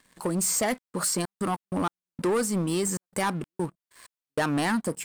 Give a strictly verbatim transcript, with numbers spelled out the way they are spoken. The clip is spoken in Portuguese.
ficou em sete por cento no acumulado de doze meses até abril. E a meta que